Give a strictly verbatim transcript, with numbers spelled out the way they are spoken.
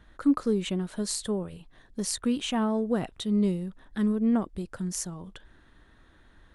Conclusion of her story. The screech owl wept anew and would not be consoled.